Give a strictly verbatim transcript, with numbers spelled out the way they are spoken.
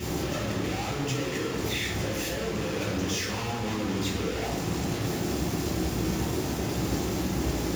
I'm Jacob, the founder of the Strong Women's Group.